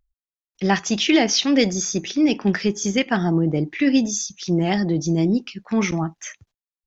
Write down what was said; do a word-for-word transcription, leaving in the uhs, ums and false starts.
L'articulation des disciplines est concrétisée par un modèle pluridisciplinaire de dynamique conjointe.